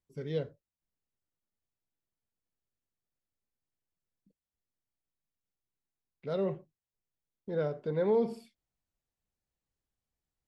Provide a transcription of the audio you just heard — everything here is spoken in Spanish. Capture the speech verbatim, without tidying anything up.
Sería. Claro. Mira, tenemos